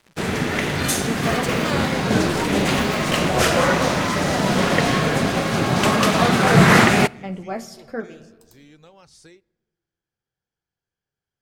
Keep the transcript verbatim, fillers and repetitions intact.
And West Kirby.